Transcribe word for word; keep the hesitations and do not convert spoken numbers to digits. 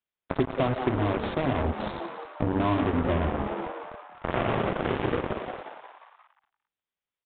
Discussing ourselves and not in vain.